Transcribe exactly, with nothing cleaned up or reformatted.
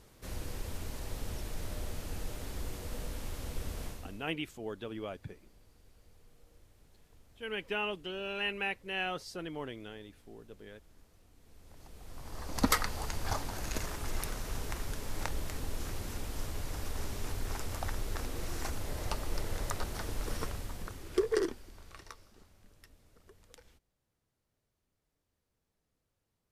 On ninety-four W I P. Jerry McDonald, Glenn Macnow, Sunday morning, ninety-four W I P.